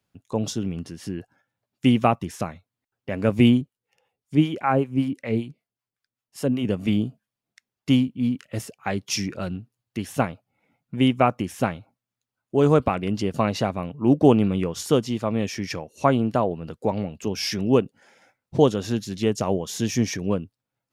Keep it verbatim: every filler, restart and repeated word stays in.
公司的名字是 Viva Design， 两个 V， V I V A， 胜利的 V， D E S I G N Design Viva Design。我也会把连结放在下方，如果你们有设计方面的需求，欢迎到我们的官网做询问，或者是直接找我私讯询问。